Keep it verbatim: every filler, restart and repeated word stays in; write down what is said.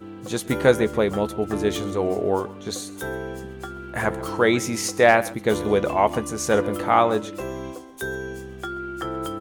just because they play multiple positions or, or just have crazy stats because of the way the offense is set up in college,